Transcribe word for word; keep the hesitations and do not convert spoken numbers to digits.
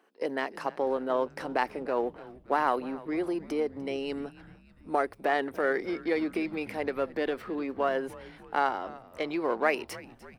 in that couple, and they'll come back and go, wow, you really did name Mark Ben for, you know, you gave me kind of a bit of who he was, um, and you were right.